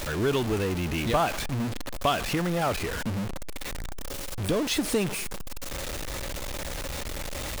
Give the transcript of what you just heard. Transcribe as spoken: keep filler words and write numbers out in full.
are riddled with A D D. Yep. But, mm-hmm. but, hear me out here. Mm-hmm. Don't you think